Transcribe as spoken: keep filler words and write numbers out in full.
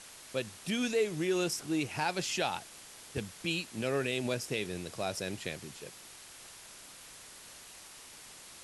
but do they realistically have a shot to beat Notre Dame West Haven in the Class M championship?